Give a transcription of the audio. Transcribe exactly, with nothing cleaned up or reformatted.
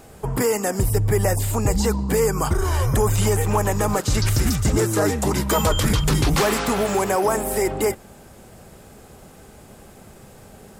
Pena misepela zifuna check bema twelve years mwana na ma chick fifteen years aikuri kama pipi wali tu mwana one say